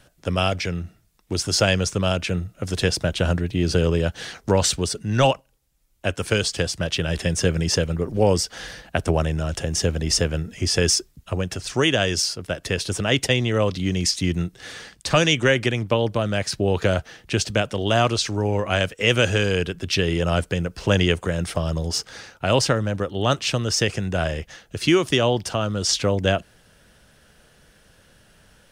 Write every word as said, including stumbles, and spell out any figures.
the margin was the same as the margin of the Test match one hundred years earlier. Ross was not at the first Test match in eighteen seventy-seven, but was at the one in nineteen seventy-seven. He says, I went to three days of that test as an eighteen-year-old uni student. Tony Greig getting bowled by Max Walker, just about the loudest roar I have ever heard at the G, and I've been at plenty of grand finals. I also remember at lunch on the second day, a few of the old-timers strolled out